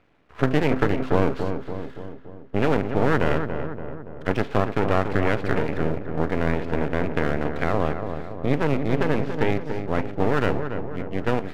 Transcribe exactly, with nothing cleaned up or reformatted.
We're getting pretty close. You know, in Florida, I just talked to a doctor yesterday who organized an event there in Ocala. Even even in states like Florida, you, you don't